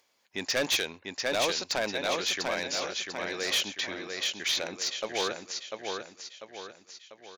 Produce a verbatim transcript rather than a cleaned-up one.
The intention, the intention, now is the time to notice your mind, notice your mind in relation to your sense of worth, of worth, of worth, of worth.